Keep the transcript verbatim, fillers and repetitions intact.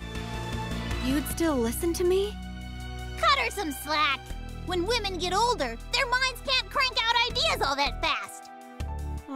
You'd still listen to me? Cut her some slack. When women get older, their minds can't crank out ideas all that fast.